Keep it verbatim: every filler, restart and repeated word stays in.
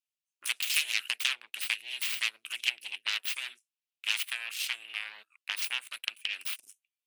я хотел бы присоединиться к другим делегациям, приветствовавшим новых послов на конференции.